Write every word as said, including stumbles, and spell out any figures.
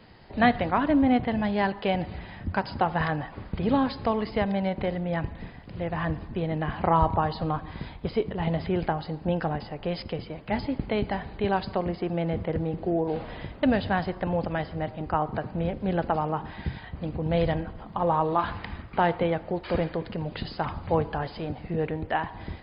Näiden kahden menetelmän jälkeen katsotaan vähän tilastollisia menetelmiä, eli vähän pienenä raapaisuna, ja lähinnä siltä osin, minkälaisia keskeisiä käsitteitä tilastollisiin menetelmiin kuuluu, ja myös vähän sitten muutama esimerkin kautta, että millä tavalla niin kuin meidän alalla taiteen ja kulttuurin tutkimuksessa voitaisiin hyödyntää